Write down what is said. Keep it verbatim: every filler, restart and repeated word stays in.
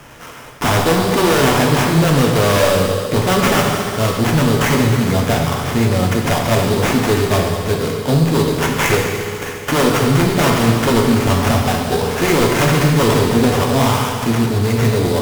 脑中这个还不是那么的有方向，呃，不是那么的确定自己要干嘛，所以呢，就找到了这个世界到这个工作的职缺，就曾经到这个地方上班过。所以我开车经过的时候，我就在想，哇，就是五年前的我